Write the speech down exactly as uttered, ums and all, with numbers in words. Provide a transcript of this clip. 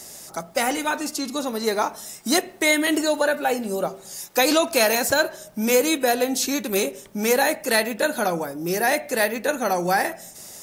पहली बात इस चीज को समझिएगा, ये पेमेंट के ऊपर अप्लाई नहीं हो रहा। कई लोग कह रहे हैं सर मेरी बैलेंस शीट में मेरा एक क्रेडिटर खड़ा हुआ है, मेरा एक क्रेडिटर खड़ा हुआ है